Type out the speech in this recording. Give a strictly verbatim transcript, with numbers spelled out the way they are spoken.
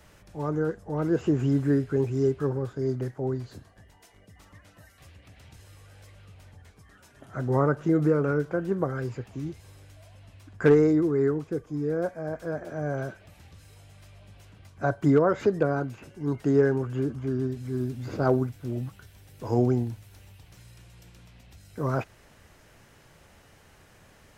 Olha, olha esse vídeo aí que eu enviei para vocês depois. Agora aqui o Bianchi tá demais aqui. Creio eu que aqui é, é, é, é a pior cidade em termos de, de, de, de saúde pública. Ruim. Eu acho